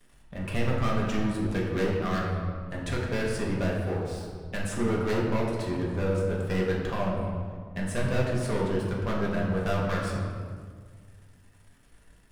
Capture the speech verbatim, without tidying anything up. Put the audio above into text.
and came upon the Jews with a great army, and took their city by force, and slew a great multitude of those that favored Ptolemy, and sent out his soldiers to plunder them without mercy.